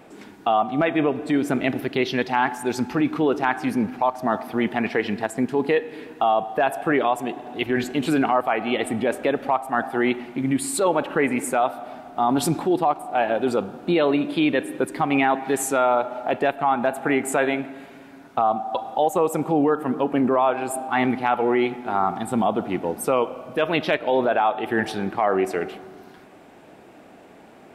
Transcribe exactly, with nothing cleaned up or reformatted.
Um, you might be able to do some amplification attacks. There's some pretty cool attacks using the Proxmark three penetration testing toolkit. Uh, that's pretty awesome. If you're just interested in R F I D, I suggest get a Proxmark three. You can do so much crazy stuff. Um, there's some cool talks. Uh, there's a B L E key that's, that's coming out this, uh, at DEF CON. That's pretty exciting. Um, also some cool work from Open Garages, I Am the Cavalry, um, and some other people. So definitely check all of that out if you're interested in car research.